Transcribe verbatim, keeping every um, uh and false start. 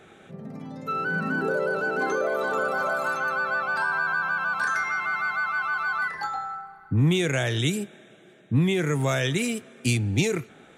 Мирали, Мирвали и Мир